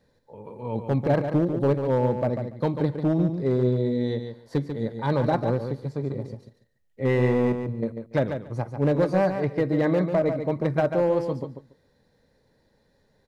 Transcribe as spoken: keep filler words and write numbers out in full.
o, o comprar puntos, o para que compres puntos, eh, eh, ah, no, datos, eso, eso quería decir. Eh, claro, o sea, una cosa es que te llamen para que compres datos, o,